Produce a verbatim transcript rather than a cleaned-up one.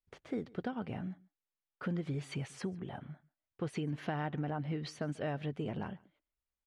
tid på dagen kunde vi se solen på sin färd mellan husens övre delar